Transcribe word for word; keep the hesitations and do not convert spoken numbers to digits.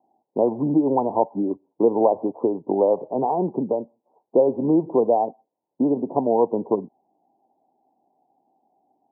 And I really want to help you live the life you're created to live. And I'm convinced that as you move toward that, you're going to become more open toward